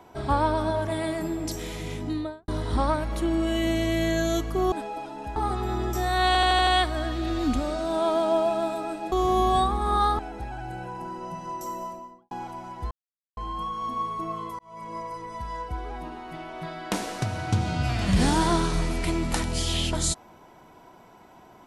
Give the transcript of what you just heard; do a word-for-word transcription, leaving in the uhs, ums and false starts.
heart and my heart will go on and on. Love can touch us.